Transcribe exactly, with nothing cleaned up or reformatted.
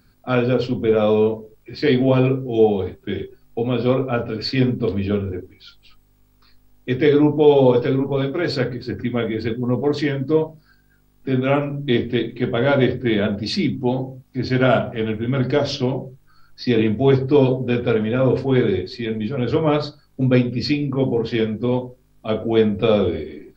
haya superado, sea igual o, este, o mayor a trescientos millones de pesos. Este grupo, este grupo de empresas, que se estima que es el uno por ciento, tendrán este, que pagar este anticipo, que será, en el primer caso, si el impuesto determinado fue de cien millones o más, un veinticinco por ciento a cuenta de,